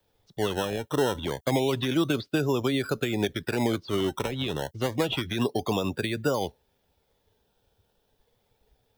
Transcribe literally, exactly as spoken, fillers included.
спливає кров'ю. А молоді люди встигли виїхати і не підтримують свою країну, зазначив він у коментарі Делфт.